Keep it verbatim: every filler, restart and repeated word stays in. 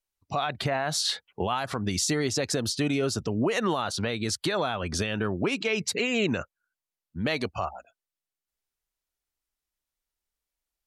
Podcast, live from the SiriusXM studios at the Wynn Las Vegas. Gil Alexander, Week eighteen, Megapod.